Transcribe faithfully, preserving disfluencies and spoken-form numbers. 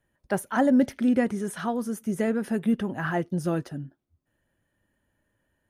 dass alle Mitglieder dieses Hauses dieselbe Vergütung erhalten sollten.